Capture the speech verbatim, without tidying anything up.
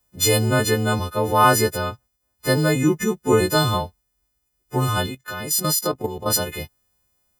जेन्ना जेन्ना म्हाका वाज येता तेन्ना यूट्यूब पळयतां हांव, पूण हालीं कांयच नासता पळोवपा सारकें.